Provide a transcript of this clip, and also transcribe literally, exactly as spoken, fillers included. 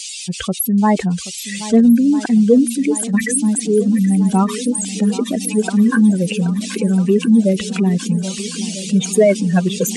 und trotzdem weiter, während du noch ein winziges Wachstumsleben an meinem Bauch bist, darf ich als Hebamme andere Kinder auf ihrem Weg in die Welt begleiten. Nicht selten habe ich das